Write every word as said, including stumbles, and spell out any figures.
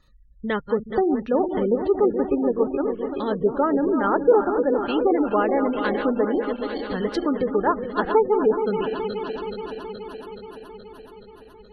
నా కొత్త ఇంట్లో ఎలక్ట్రికల్ ఫిట్టింగ్ల కోసం ఆ దుకాణం నాతో గల తీగలను వాడాలని అనుకుందని తలుచుకుంటే కూడా అసహ్యం వేస్తుంది.